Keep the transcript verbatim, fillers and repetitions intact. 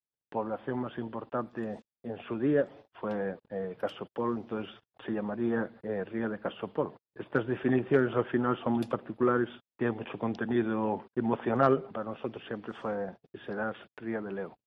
población más importante en su día fue eh, Casopol, entonces se llamaría eh, Ría de Casopol. Estas definiciones al final son muy particulares, tienen mucho contenido emocional. Para nosotros siempre fue y será Ría de Leo.